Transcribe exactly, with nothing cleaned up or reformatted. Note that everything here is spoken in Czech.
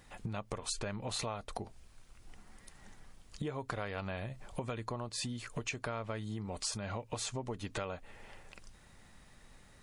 na prostém oslátku. Jeho krajané o Velikonocích očekávají mocného osvoboditele.